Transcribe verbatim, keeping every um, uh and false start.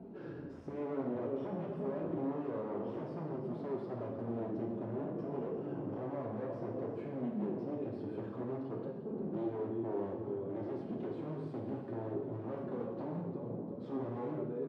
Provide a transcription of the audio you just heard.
C'est la première fois que euh, rassemble tout ça au sein de la communauté de communes pour vraiment avoir cet appui médiatique et se faire connaître. Et euh, pour les explications, c'est dire qu'on voit que tant, souvent,